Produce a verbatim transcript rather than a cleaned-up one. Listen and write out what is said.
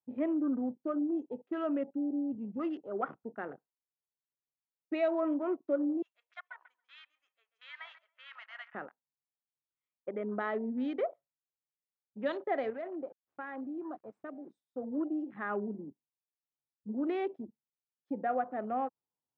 henndu ndu tolnii e kilométre uji joyi e waxtu kala. Peewol ngol tolnii e capanɗe jeeɗiɗi e jeenayi e teemedere kala. Eɗen mbaawi wiide yontere welde faandiima e sabu so wulii haa wulii. Nguleeki ki dawata nooga